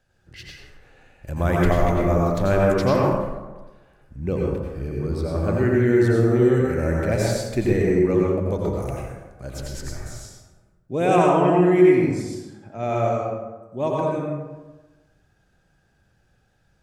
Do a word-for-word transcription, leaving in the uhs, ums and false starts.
Am I talking about the time of Trump? Nope, it was a hundred years earlier, and our guest today wrote a book about it. Let's discuss. Well, morning greetings. Uh, welcome